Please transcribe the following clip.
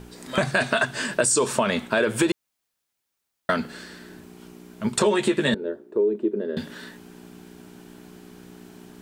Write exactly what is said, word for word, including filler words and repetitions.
That's so funny. I had a video. I'm totally keeping it in there. Totally keeping it in.